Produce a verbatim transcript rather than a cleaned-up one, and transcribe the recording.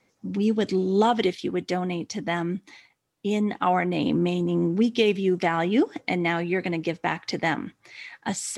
we would love it if you would donate to them in our name, meaning we gave you value and now you're going to give back to them. A